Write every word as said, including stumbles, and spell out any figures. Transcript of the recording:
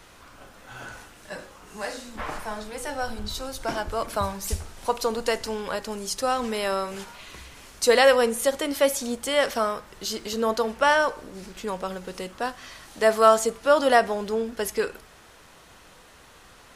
Euh, moi, je, enfin, je voulais savoir une chose par rapport... Enfin, c'est propre sans doute à ton, à ton histoire, mais euh, tu as l'air d'avoir une certaine facilité... Enfin, je, je n'entends pas, ou tu n'en parles peut-être pas, d'avoir cette peur de l'abandon, parce que...